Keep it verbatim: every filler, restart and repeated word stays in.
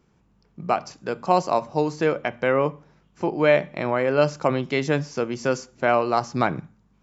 but the cost of wholesale apparel footwear and wireless communication services fell last month